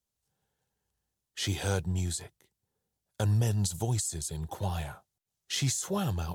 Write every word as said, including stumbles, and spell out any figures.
She heard music and men's voices in choir. She swam out